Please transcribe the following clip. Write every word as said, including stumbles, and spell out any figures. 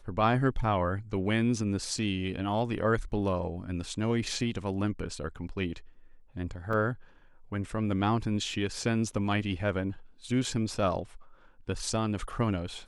For by her power the winds and the sea and all the earth below and the snowy seat of Olympus are complete, and to her, when from the mountains she ascends the mighty heaven, Zeus himself, the son of Cronos,